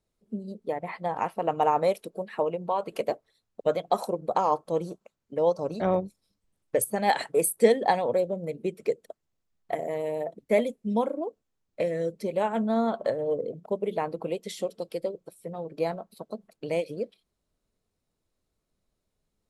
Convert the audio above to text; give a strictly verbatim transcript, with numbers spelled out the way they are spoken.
يعني احنا عارفه لما العماير تكون حوالين بعض كده، وبعدين اخرج بقى على الطريق اللي هو طريق. اه. بس انا ستيل انا قريبه من البيت جدا. آه، تالت مره آه، طلعنا آه، الكوبري اللي عند كليه الشرطه كده، واتلفينا ورجعنا فقط لا غير.